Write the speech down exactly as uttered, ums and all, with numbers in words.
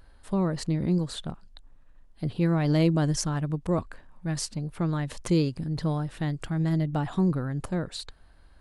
forest near Ingolstadt, and here I lay by the side of a brook, resting from my fatigue until I felt tormented by hunger and thirst.